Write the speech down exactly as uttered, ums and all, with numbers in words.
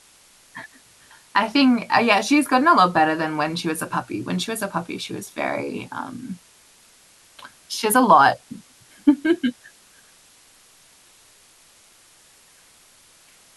I think, uh, yeah, she's gotten a lot better than when she was a puppy. When she was a puppy, she was very, um she has a lot.